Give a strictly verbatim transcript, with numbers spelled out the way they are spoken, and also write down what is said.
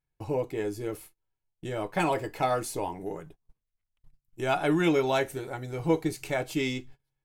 hook as if, you know, kind of like a Cars song would. Yeah, I really like that. I mean, the hook is catchy.